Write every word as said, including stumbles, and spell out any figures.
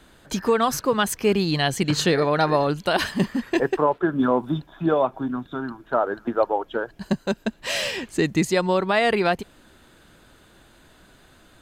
Ti conosco mascherina, si diceva una volta. È proprio il mio vizio a cui non so rinunciare, il viva voce. Senti, siamo ormai arrivati